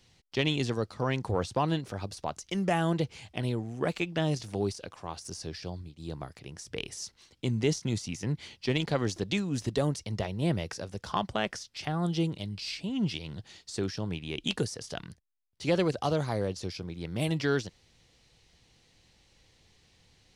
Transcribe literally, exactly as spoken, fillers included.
Jenny is a recurring correspondent for HubSpot's Inbound and a recognized voice across the social media marketing space. In this new season, Jenny covers the do's, the don'ts, and dynamics of the complex, challenging, and changing social media ecosystem. Together with other higher ed social media managers